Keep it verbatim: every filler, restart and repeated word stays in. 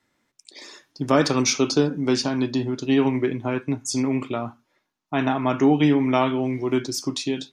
Die weiteren Schritte, welche eine Dehydrierung beinhalten, sind unklar; eine Amadori-Umlagerung wurde diskutiert.